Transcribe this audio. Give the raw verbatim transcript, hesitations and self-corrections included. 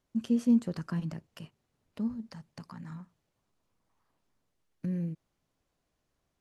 平均身長高いんだっけ？どうだったかな？うん。